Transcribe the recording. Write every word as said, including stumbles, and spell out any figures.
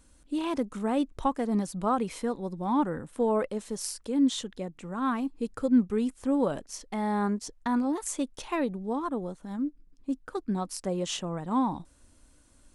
He had a great pocket in his body filled with water, for if his skin should get dry, he couldn't breathe through it, and unless he carried water with him, he could not stay ashore at all.